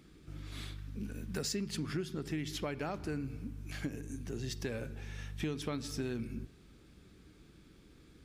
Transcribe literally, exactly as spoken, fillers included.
Das sind zum Schluss natürlich zwei Daten. Das ist der vierundzwanzigste